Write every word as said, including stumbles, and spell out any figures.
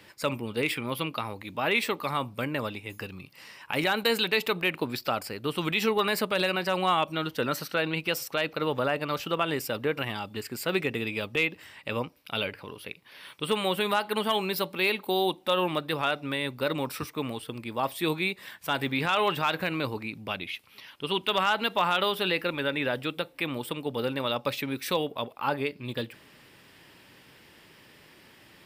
संपूर्ण देश में मौसम कहाँ होगी बारिश और कहाँ बढ़ने वाली है गर्मी। आइए जानते हैं इस लेटेस्ट अपडेट को विस्तार से। दोस्तों वीडियो शुरू करने से पहले कहना चाहूँगा आपने चैनल सब्सक्राइब नहीं किया, सब्सक्राइब करें, वो बेल आइकन अवश्य दबा लें, इससे अपडेट रहें आप देश की सभी कैटेगरी के अपडेट एवं अलर्ट खबरों से। दोस्तों मौसम विभाग के अनुसार उन्नीस अप्रैल को उत्तर और मध्य भारत में गर्म और शुष्क मौसम की वापसी होगी, साथ ही बिहार और झारखंड में होगी बारिश। दोस्तों उत्तर भारत में पहाड़ों से लेकर मैदानी राज्यों तक के मौसम को बदलने वाला पश्चिमी विक्षोभ अब आगे निकल चुका है।